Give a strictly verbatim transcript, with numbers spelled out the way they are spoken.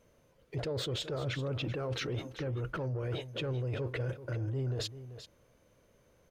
It also stars Roger Daltrey, Deborah Conway, John Lee Hooker and Nina.